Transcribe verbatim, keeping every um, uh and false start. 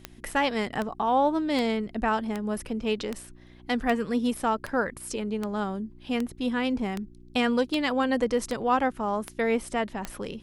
excitement of all the men about him was contagious, and presently he saw Kurt standing alone, hands behind him, and looking at one of the distant waterfalls very steadfastly.